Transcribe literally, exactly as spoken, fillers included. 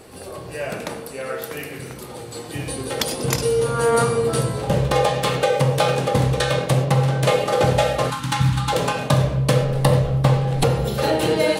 Yeah, yeah, our speakers. Happy